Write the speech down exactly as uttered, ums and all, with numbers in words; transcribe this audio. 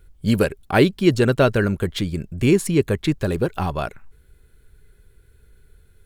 இவர் ஐக்கிய ஜனதா தளம் கட்சியின் தேசிய கட்சித் தலைவர் ஆவார்.